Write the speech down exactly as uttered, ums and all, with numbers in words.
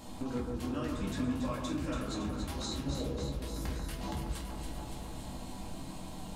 ninety-two by two thousand small.